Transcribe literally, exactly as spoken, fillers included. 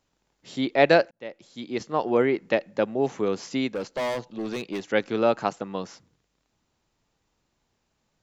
He added that he is not worried that the move will see the store losing its regular customers